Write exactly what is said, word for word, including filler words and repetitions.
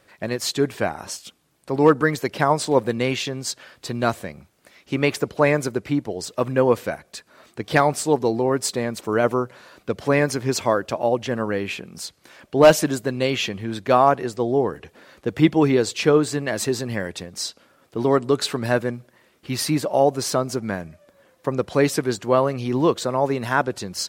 and it stood fast. The Lord brings the counsel of the nations to nothing. He makes the plans of the peoples of no effect. The counsel of the Lord stands forever, the plans of his heart to all generations. Blessed is the nation whose God is the Lord, the people he has chosen as his inheritance. The Lord looks from heaven. He sees all the sons of men. From the place of his dwelling, he looks on all the inhabitants